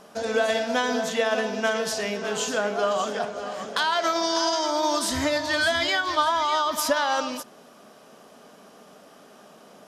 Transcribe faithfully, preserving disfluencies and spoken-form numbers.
Süreynen ciğerinden seydi şühedaya Aruz hecleye matem